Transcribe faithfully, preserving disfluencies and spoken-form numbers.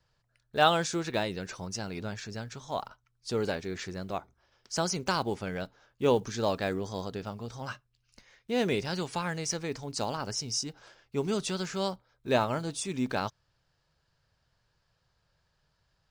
两个人舒适感已经重建了一段时间之后啊，就是在这个时间段，相信大部分人又不知道该如何和对方沟通了，因为每天就发着那些味同嚼蜡的信息，有没有觉得说两个人的距离感